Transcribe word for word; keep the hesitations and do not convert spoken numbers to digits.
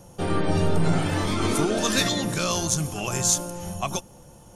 For all the little girls and boys, I've got